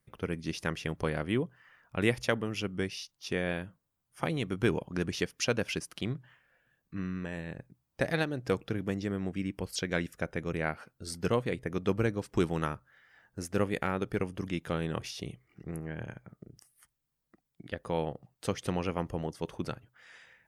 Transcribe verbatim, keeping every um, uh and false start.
który gdzieś tam się pojawił, ale ja chciałbym, żebyście, fajnie by było, gdybyście przede wszystkim te elementy, o których będziemy mówili, postrzegali w kategoriach zdrowia i tego dobrego wpływu na zdrowie, a dopiero w drugiej kolejności jako coś, co może wam pomóc w odchudzaniu.